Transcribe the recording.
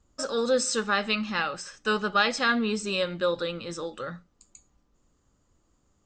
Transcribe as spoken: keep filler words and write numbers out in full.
Oldest surviving house, though the Bytown Museum building is older.